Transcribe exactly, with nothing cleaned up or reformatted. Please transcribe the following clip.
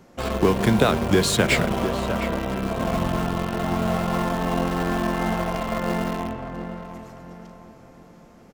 will conduct this session.